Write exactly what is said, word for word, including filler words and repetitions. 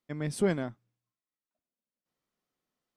me suena.